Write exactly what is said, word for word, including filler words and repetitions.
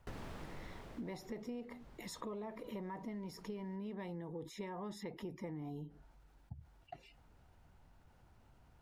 Bestetik, eskolak ematen nizkien ni baino gutxiago zekitenei.